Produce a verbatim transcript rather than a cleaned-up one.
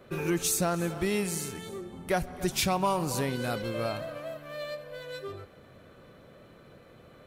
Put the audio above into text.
Rüksəni biz qətti kaman Zeynəbivə.